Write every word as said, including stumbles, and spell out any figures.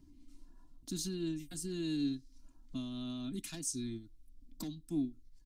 就是但是呃一开始公布